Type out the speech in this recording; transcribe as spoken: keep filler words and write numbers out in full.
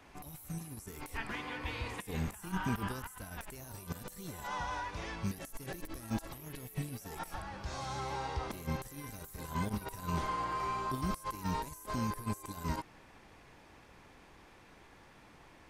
Off Music zum zehnten Geburtstag der Arena Trier mit der Big Band Art of Music, den Trierer Philharmonikern und den besten Künstlern